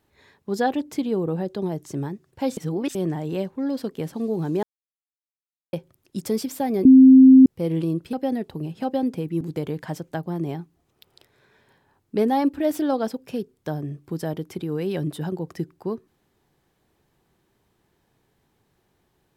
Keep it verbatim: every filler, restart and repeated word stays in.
모자르 트리오로 활동하였지만 팔십오 세의 나이에 홀로서기에 성공하며 이천십사 년 베를린 협연을 통해 협연 데뷔 무대를 가졌다고 하네요. 메나헴 프레슬러가 속해 있던 모자르 트리오의 연주 한 곡 듣고